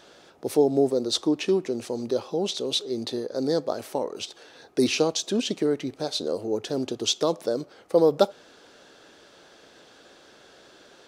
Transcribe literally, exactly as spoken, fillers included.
Before moving the school children from their hostels into a nearby forest, they shot two security personnel who attempted to stop them from abducting.